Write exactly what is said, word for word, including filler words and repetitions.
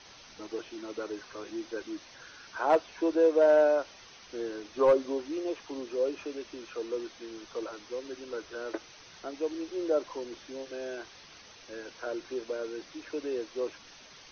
داداش اینا در اصلاحی جدید حذف شده و جایگزینش پروژه‌ای شده که انشالله بتونیم این سال انجام بدیم و جذب انجام بدیم. این در کمیسیون تلفیق بررسی شده، اجراش